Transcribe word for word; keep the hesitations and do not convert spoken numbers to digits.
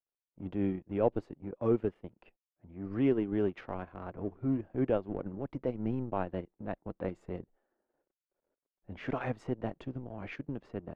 you do the opposite. You overthink, and you really, really try hard. Oh, who who does what, and what did they mean by that, that what they said? And should I have said that to them, or I shouldn't have said that